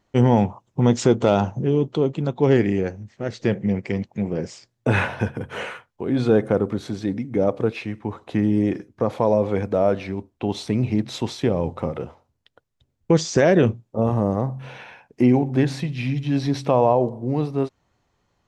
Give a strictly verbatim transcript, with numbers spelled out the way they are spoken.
Irmão, como é que você tá? Eu tô aqui na correria. Faz tempo mesmo que a gente conversa. Pois é, cara, eu precisei ligar pra ti porque, pra falar a verdade, eu tô sem rede social, cara. Poxa, sério? Aham. Eu decidi desinstalar algumas das.